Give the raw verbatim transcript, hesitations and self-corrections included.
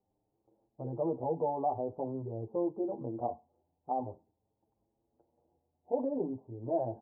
我哋咁嘅禱告啦，係奉耶穌基督名求，阿門。好幾年前咧，